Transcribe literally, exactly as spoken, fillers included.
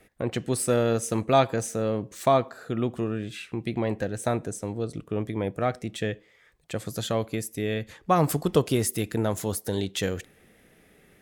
a început să, să-mi placă, să fac lucruri un pic mai interesante, să învăț lucruri un pic mai practice. Deci a fost așa o chestie... Ba, am făcut o chestie când am fost în liceu.